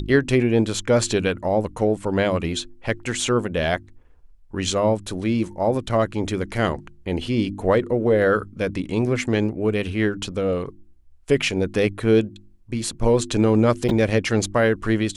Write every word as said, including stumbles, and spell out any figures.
Irritated and disgusted at all the cold formalities, Hector Servadac resolved to leave all the talking to the Count, and he, quite aware that the Englishmen would adhere to the fiction that they could be supposed to know nothing that had transpired previous